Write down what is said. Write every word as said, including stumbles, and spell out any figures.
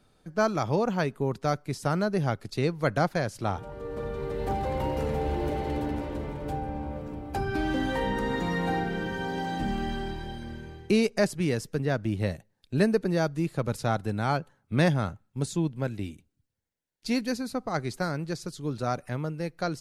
ਦਾ Lahore high court ਦਾ ਕਿਸਾਨਾਂ ਦੇ ਹੱਕ 'ਚ ਵੱਡਾ ਫੈਸਲਾ। ਇਹ ਐਸ ਬੀ ਐਸ ਪੰਜਾਬੀ ਹੈ। ਲਿੰਦ ਪੰਜਾਬ ਦੀ ਖਬਰਸਾਰ ਦੇ ਨਾਲ ਮੈਂ ਹਾਂ ਮਸੂਦ ਮੱਲੀ। Chief justice of Pakistan justice Gulzar Ahmad ਨੇ ਕੱਲ